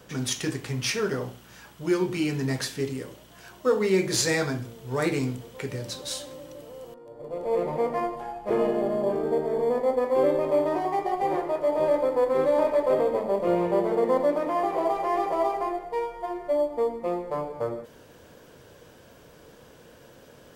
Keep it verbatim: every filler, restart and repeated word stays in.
to the concerto will be in the next video, where we examine writing cadenzas.